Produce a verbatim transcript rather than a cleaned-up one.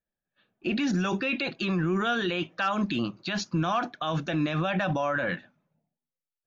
It is located in rural Lake County, just north of the Nevada border.